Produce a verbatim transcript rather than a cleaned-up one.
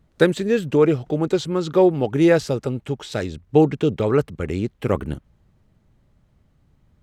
تٔمۍ سٕنٛدِس دورِ حکوٗمتَس منٛز گوٚو موغلیہ سلطنتُک سائز بوٚڑ تہٕ دولت بڑیٛیہِ ترٛۄگنہٕ۔